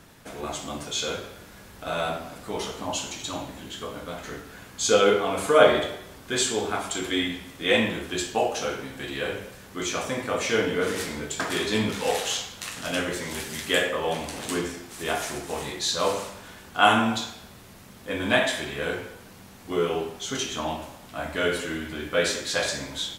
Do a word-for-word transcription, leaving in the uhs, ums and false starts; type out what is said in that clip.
for the last month or so. Uh, of course I can't switch it on because it's got no battery. So I'm afraid this will have to be the end of this box opening video, which I think I've shown you everything that appears in the box and everything that you get along with the actual body itself. And in the next video we'll switch it on and go through the basic settings